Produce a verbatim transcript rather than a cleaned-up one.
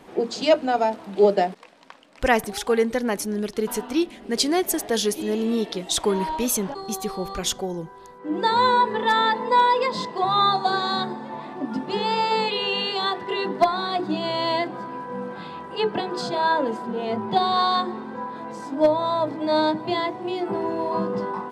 учебного года. Праздник в школе-интернате номер тридцать три начинается с торжественной линейки школьных песен и стихов про школу. Нам родная школа двери открывает, и промчалось лето, словно пять минут.